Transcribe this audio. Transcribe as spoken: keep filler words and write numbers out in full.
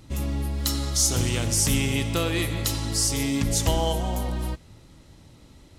誰人是對是錯？